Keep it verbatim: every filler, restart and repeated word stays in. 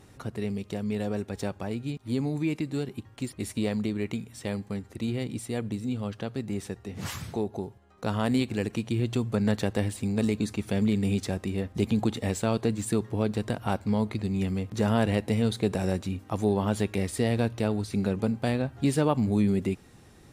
खतरे में क्या मिराबेल बचा पाएगी। ये मूवी आई थी दो हजार इक्कीस। इसकी I am D B rating seven point three है। इसे आप डिज्नी हॉटस्टार पे दे सकते हैं। कोको कहानी एक लड़के की है जो बनना चाहता है सिंगल, लेकिन उसकी फैमिली नहीं चाहती है। लेकिन कुछ ऐसा होता है जिससे वो पहुंच जाता है आत्माओं की दुनिया में जहां रहते हैं उसके दादाजी। अब वो वहां से कैसे आएगा, क्या वो सिंगर बन पाएगा, ये सब आप मूवी में देख